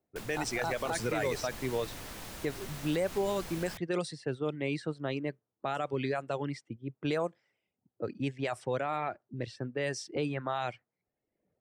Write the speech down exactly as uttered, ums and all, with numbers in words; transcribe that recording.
Μπαίνει σιγά σιγά πάνω στις ράγες. Ακριβώς. Και βλέπω ότι μέχρι τέλος της σεζόν ναι, ίσως να είναι πάρα πολύ ανταγωνιστική. Πλέον η διαφορά Mercedes έι εμ αρ